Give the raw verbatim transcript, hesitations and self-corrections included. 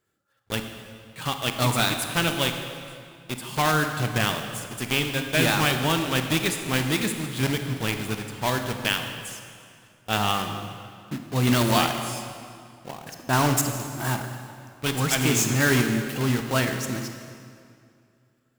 Like, co- like okay. it's, it's kind of like, it's hard to balance. It's a game that, that yeah. is my one, my biggest, my biggest legitimate complaint is that it's hard to balance. Um, well, you know why? Why? Balance doesn't matter. But worst I mean, case scenario, you kill your players. And